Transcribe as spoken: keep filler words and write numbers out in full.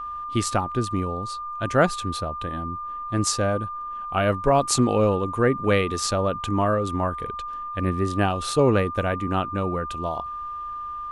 He stopped his mules, addressed himself to him, and said, "I have brought some oil a great way to sell at tomorrow's market, and it is now so late that I do not know where to loft."